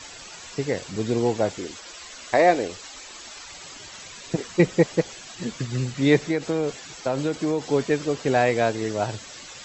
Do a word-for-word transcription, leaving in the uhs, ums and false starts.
ठीक है, बुजुर्गों का सीन है या नहीं? जीपीएस के तो समझो कि वो कोचेस को खिलाएगा अगली बार।